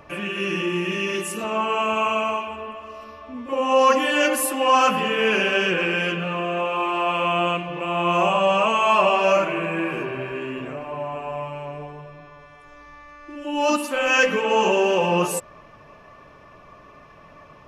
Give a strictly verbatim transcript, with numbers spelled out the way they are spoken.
Bogiem sławiena Maryja, u Twego